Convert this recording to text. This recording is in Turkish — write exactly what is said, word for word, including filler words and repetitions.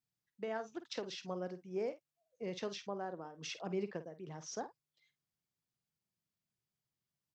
beyazlık çalışmaları diye e, çalışmalar varmış Amerika'da bilhassa.